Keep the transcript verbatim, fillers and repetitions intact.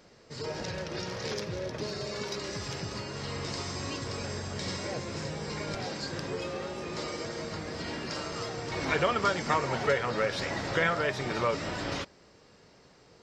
I don't have any problem with Greyhound racing. Greyhound racing is about